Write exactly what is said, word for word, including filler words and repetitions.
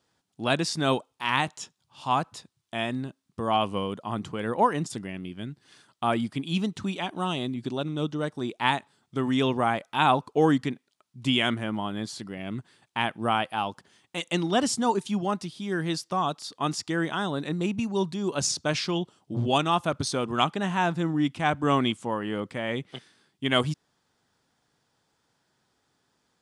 let us know at Hot N Bravoed on Twitter or Instagram even. Uh, you can even tweet at Ryan. You could let him know directly at The Real Rye Alk, or you can D M him on Instagram at Rye Alk. And, and let us know if you want to hear his thoughts on Scary Island, and maybe we'll do a special one-off episode. We're not going to have him recap Roni for you, okay? You know, he